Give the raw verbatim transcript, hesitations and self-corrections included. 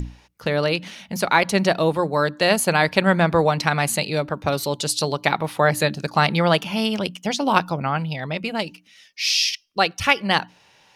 clearly. And so I tend to overword this. And I can remember one time I sent you a proposal just to look at before I sent it to the client. And you were like, hey, like there's a lot going on here. Maybe like, shh, like tighten up.